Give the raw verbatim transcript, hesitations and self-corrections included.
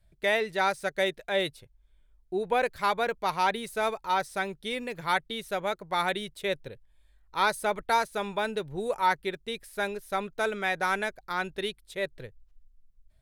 कयल जा सकैत अछि, उबड़ खाबड़ पहाड़ीसभ आ सङ्कीर्ण घाटीसभक बाहरी क्षेत्र, आ सबटा सम्बद्ध भू आकृतिक सङ्ग समतल मैदानक आन्तरिक क्षेत्र।